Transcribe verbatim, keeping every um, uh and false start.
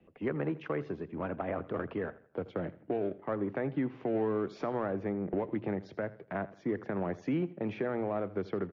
You have many choices if you want to buy outdoor gear. That's right. Well, Harley, thank you for summarizing what we can expect at C X N Y C and sharing a lot of the sort of